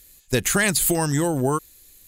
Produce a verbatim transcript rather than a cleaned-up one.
that transform your work